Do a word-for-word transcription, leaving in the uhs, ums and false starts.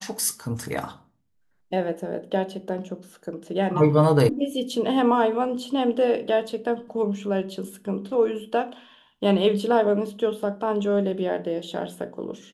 çok sıkıntı ya. Evet, evet, gerçekten çok sıkıntı. Yani Hayvana da. biz için, hem hayvan için hem de gerçekten komşular için sıkıntı. O yüzden yani evcil hayvan istiyorsak bence öyle bir yerde yaşarsak olur.